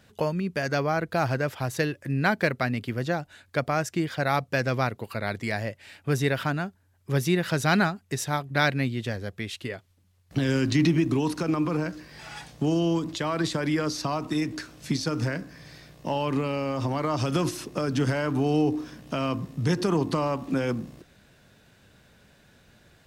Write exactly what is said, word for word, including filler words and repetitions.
कौमी पैदावार का हदफ हासिल न कर पाने की वजह कपास की ख़राब पैदावार को करार दिया है। वज़ीर खाना वज़ीर ख़जाना इसहाक डार ने ये जायज़ा पेश किया। जी डी पी ग्रोथ का नंबर है वो चार इशारिया सात एक फ़ीसद है और हमारा हदफ जो है वो बेहतर होता